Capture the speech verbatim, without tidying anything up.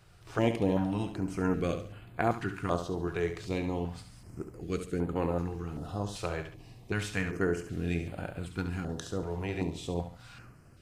frankly, I'm a little concerned about after crossover day, because I know what's been going on over on the House side. Their State Affairs Committee uh, has been having several meetings, so